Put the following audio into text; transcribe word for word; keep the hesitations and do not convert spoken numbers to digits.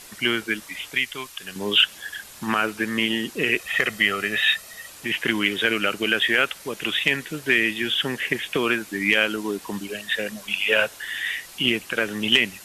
núcleos del distrito, tenemos más de mil eh, servidores distribuidos a lo largo de la ciudad. cuatrocientos de ellos son gestores de diálogo, de convivencia, de movilidad y de Transmilenio.